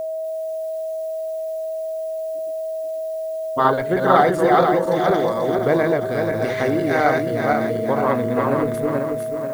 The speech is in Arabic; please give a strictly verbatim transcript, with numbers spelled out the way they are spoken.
وعلى فكرة عايز أعرف، خد بالك دي حقيقة بره من المعلومة.